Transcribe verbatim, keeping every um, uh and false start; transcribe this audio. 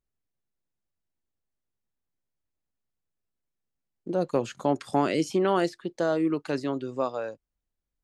D'accord, je comprends et sinon, est-ce que tu as eu l'occasion de voir, heu